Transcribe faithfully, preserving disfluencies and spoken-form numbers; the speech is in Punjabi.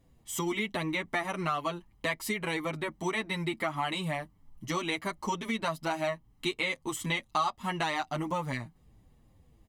ਸੂਲੀ ਟੰਗੇ ਪਹਿਰ ਨਾਵਲ ਟੈਕਸੀ ਡਰਾਈਵਰ ਦੇ ਪੂਰੇ ਦਿਨ ਦੀ ਕਹਾਣੀ ਹੈ, ਜੋ ਲੇਖਕ ਖੁਦ ਵੀ ਦੱਸਦਾ ਹੈ ਕਿ ਇਹ ਉਸਨੇ ਆਪ ਹੰਢਾਇਆ ਅਨੁਭਵ ਹੈ।